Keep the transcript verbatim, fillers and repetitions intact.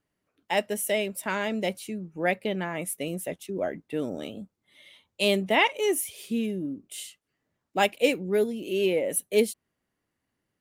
at the same time that you recognize things that you are doing. And that is huge. Like, it really is. It's